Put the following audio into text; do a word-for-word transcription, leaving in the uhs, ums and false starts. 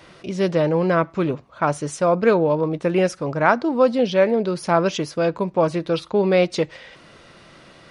Izvedeno u Napulju, Hasse se obreo u ovom italijanskom gradu, vođen željom da usavrši svoje kompozitorsko umeće.